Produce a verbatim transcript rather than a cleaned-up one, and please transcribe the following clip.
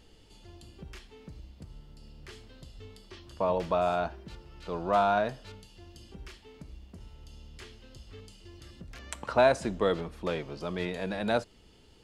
followed by the rye, classic bourbon flavors. I mean, and, and that's